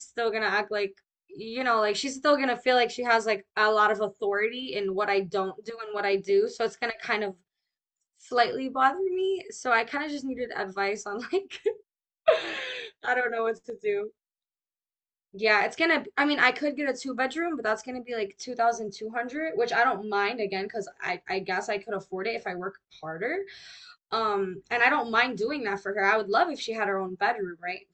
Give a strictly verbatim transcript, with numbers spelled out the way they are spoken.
still gonna act like, you know, like she's still gonna feel like she has like a lot of authority in what I don't do and what I do. So it's gonna kind of slightly bother me. So I kind of just needed advice on like I don't know what to do. Yeah, it's gonna, I mean, I could get a two bedroom, but that's gonna be like two thousand two hundred, which I don't mind again, because I, I guess I could afford it if I work harder. Um, and I don't mind doing that for her. I would love if she had her own bedroom, right?